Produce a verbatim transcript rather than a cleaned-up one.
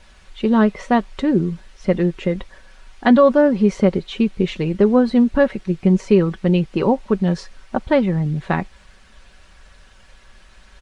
"She likes that too," said Ughtred, and although he said it sheepishly, there was imperfectly concealed beneath the awkwardness a pleasure in the fact.